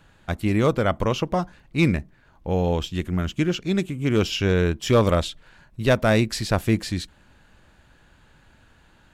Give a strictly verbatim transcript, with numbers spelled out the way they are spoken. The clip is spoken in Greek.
ακυριότερα πρόσωπα είναι ο συγκεκριμένος κύριος, είναι και ο κύριος ε, Τσιόδρας για τα ίξις αφίξεις